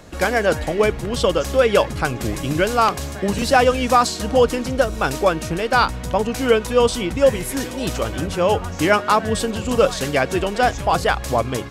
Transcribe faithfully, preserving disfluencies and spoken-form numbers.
感染了同为捕手的队友炭谷银人朗，五局下用一发石破天惊的满贯全垒打，帮助巨人最后是以六比四逆转赢球，也让阿布慎之助的生涯最终战画下完美